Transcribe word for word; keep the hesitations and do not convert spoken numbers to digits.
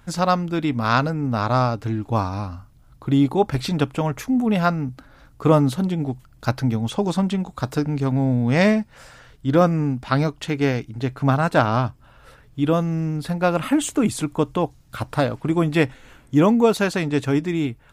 사람들이 많은 나라들과 그리고 백신 접종을 충분히 한 그런 선진국 같은 경우, 서구 선진국 같은 경우에 이런 방역 체계 이제 그만하자 이런 생각을 할 수도 있을 것도 같아요. 그리고 이제 이런 것에서 이제 저희들이